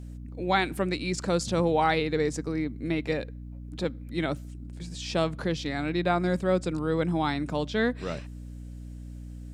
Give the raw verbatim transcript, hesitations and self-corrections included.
went from the East Coast to Hawaii to basically make it to, you know, th- shove Christianity down their throats and ruin Hawaiian culture. Right.